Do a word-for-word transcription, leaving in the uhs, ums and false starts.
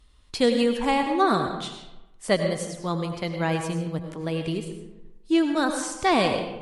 "Till you've had lunch," said Missus Wilmington, rising with the ladies. "You must stay.